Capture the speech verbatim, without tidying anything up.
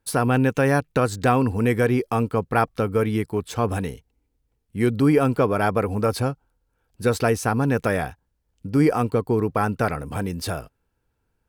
सामान्यतया टचडाउन हुने गरी अङ्क प्राप्त गरिएको छ भने, यो दुई अङ्क बराबर हुँदछ, जसलाई सामान्यतया दुई अङ्कको रूपान्तरण भनिन्छ।